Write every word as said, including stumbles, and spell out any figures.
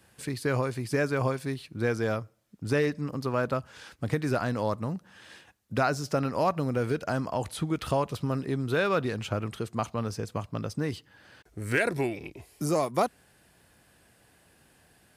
sehr häufig, sehr, sehr häufig, sehr, sehr selten und so weiter. Man kennt diese Einordnung. Da ist es dann in Ordnung und da wird einem auch zugetraut, dass man eben selber die Entscheidung trifft. Macht man das jetzt, macht man das nicht. Werbung. So, was?